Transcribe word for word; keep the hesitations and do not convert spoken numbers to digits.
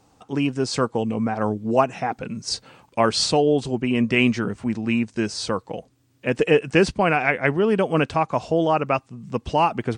leave this circle no matter what happens. Our souls will be in danger if we leave this circle. At, the, at this point, I, I really don't want to talk a whole lot about the, the plot because